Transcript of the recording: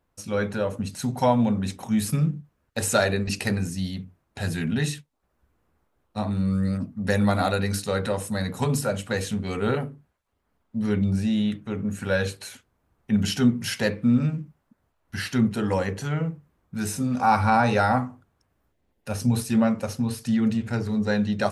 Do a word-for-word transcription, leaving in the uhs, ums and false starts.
Leute auf mich zukommen und mich grüßen, es sei denn, ich kenne sie persönlich. Ähm, wenn man allerdings Leute auf meine Kunst ansprechen würde, würden sie, würden vielleicht in bestimmten Städten bestimmte Leute wissen, aha, ja, das muss jemand, das muss die und die Person sein, die